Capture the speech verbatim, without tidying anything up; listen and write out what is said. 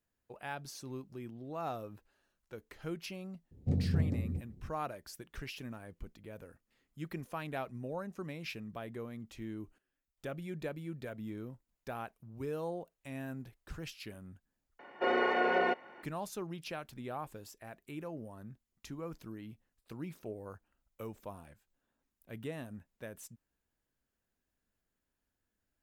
absolutely love the coaching, training, and products that Christian and I have put together. You can find out more information by going to w w w dot will and christian. You can also reach out to the office at eight oh one, two oh three, three four oh five. Again, that's